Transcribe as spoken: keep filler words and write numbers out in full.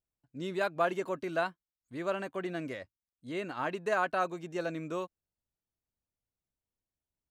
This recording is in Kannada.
ನೀವ್ಯಾಕ್ ಬಾಡಿಗೆ ಕೊಟ್ಟಿಲ್ಲ? ವಿವರಣೆ ಕೊಡಿ ನಂಗೆ. ಏನ್ ಆಡಿದ್ದೇ ಆಟ ಆಗೋಗಿದ್ಯಲ ನಿಮ್ದು!